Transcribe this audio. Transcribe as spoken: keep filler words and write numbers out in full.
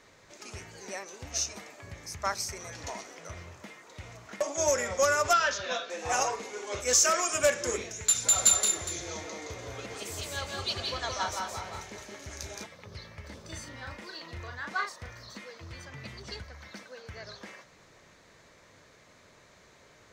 Gli amici sparsi nel mondo. Auguri, buona Pasqua e saluto per tutti. Tantissimi auguri di buona Pasqua. Tantissimi auguri di buona Pasqua a tutti quelli di San Feliceto, a tutti quelli da Roma.